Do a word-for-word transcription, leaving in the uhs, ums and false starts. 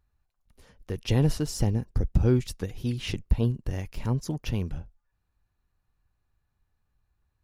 The Genesis Senate proposed that he should paint their council chamber.